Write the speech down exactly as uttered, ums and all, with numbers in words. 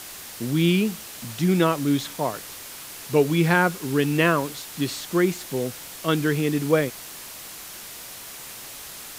We do not lose heart, but we have renounced disgraceful, underhanded ways.